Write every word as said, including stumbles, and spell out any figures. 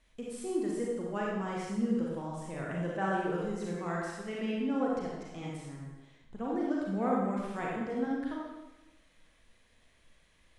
It seemed as if the white mice knew the false hare and the value of his remarks, for they made no attempt to answer him, but only looked more and more frightened and uncomfortable.